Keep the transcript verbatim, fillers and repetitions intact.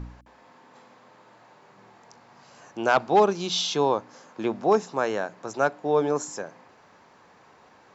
набор еще любовь моя познакомился